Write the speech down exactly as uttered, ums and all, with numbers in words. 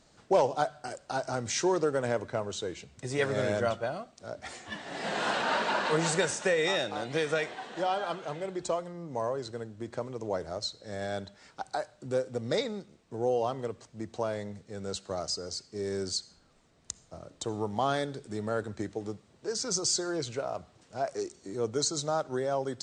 Well, I, I, I'm sure they're going to have a conversation. Is he ever and, going to drop out? Uh, or he's just going to stay in? And he's like, yeah, I'm, I'm going to be talking tomorrow. He's going to be coming to the White House. And I, I, the, the main role I'm going to be playing in this process is uh, to remind the American people that this is a serious job. I, you know, this is not reality